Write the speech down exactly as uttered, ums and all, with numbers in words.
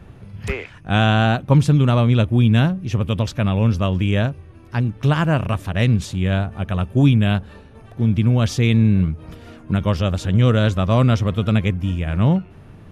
Sí. Uh, com se'n donava a mi la cuina, i sobretot els canelons del dia, en clara referència a que la cuina continua sent una cosa de senyores, de dones, sobretot en aquest dia, no?